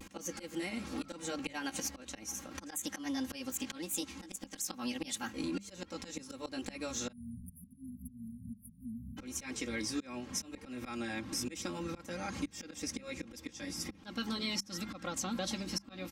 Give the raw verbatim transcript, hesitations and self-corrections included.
pozytywny i dobrze odbierana przez społeczeństwo. Podlaski komendant wojewódzkiej policji, nadinspektor Sławomir Mierzwa. I myślę, że to też jest dowodem tego, że policjanci realizują, są wykonywane z myślą o obywatelach i przede wszystkim o ich bezpieczeństwie. Na pewno nie jest to zwykła praca. Raczej bym się skłaniał